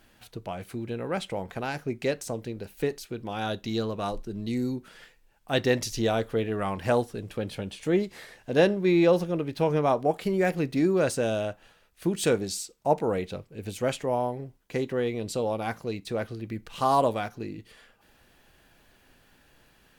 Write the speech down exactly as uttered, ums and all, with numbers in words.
to buy food in a restaurant? Can I actually get something that fits with my ideal about the new identity I created around health in twenty twenty-three? And then we're also going to be talking about what can you actually do as a food service operator, if it's restaurant, catering, and so on, actually to actually be part of actually